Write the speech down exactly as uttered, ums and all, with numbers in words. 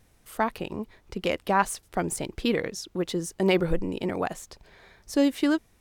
fracking to get gas from Saint Peter's, which is a neighborhood in the inner west. So if you live